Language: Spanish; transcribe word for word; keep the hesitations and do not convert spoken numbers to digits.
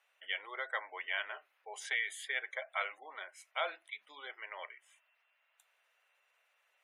La llanura camboyana posee cerca algunas altitudes menores.